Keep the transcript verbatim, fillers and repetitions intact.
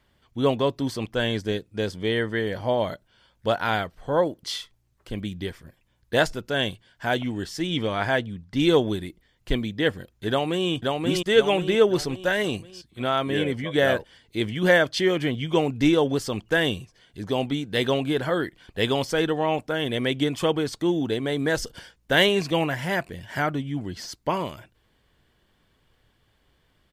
we're going to go through some things that that's very, very hard, but our approach can be different. That's the thing. How you receive it or how you deal with it can be different. It don't mean, it don't mean, you still going to deal with some mean, things. You know what I mean? Yeah, if you got, out. if you have children, you going to deal with some things. It's going to be, they going to get hurt. They going to say the wrong thing. They may get in trouble at school. They may mess up. Things going to happen. How do you respond?